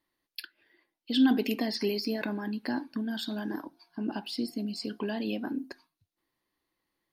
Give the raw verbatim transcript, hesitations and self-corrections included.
És una petita església romànica d'una sola nau, amb absis semicircular i llevant.